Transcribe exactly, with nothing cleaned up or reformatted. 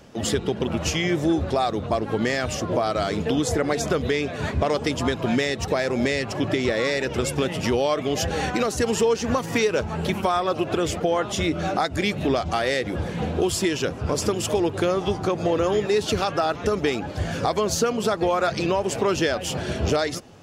O setor produtivo, claro, para o comércio, para a indústria, mas também para o atendimento médico, aeromédico, U T I aérea, transplante de órgãos. E nós temos hoje uma feira que fala do transporte agrícola aéreo. Ou seja, nós estamos colocando Campo Mourão neste radar também. Avançamos agora em novos projetos. Já